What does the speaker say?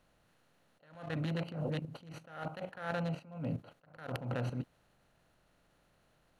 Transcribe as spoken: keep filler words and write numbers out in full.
É uma bebida que, que está até cara nesse momento. Está caro comprar essa bebida.